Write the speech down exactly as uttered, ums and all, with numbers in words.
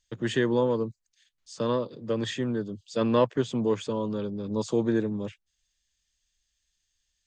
Çok bir şey bulamadım. Sana danışayım dedim. Sen ne yapıyorsun boş zamanlarında? Nasıl hobilerin var?